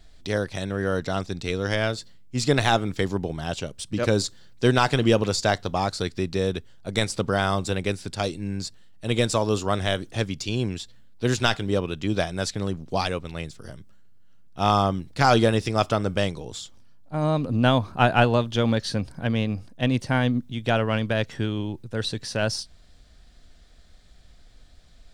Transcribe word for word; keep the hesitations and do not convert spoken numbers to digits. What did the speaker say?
Derrick Henry or Jonathan Taylor has, he's going to have in favorable matchups because yep. they're not going to be able to stack the box like they did against the Browns and against the Titans and against all those run-heavy teams. They're just not going to be able to do that, and that's going to leave wide open lanes for him. Um, Kyle, you got anything left on the Bengals? Um, no, I, I love Joe Mixon. I mean, anytime you got a running back who their success